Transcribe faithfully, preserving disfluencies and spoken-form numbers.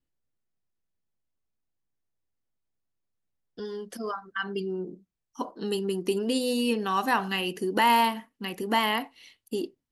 Ừ, thường là mình hộ- mình mình tính đi nó vào ngày thứ ba ngày thứ ba ấy. Thì